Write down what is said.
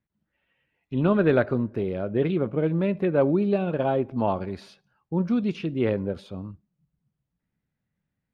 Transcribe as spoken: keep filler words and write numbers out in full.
Il nome della contea deriva probabilmente da William Wright Morris, un giudice di Henderson.